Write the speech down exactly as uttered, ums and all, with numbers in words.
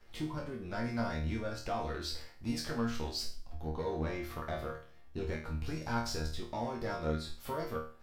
two hundred ninety-nine U S dollars. These commercials will go away forever. You'll get complete access to all our downloads forever.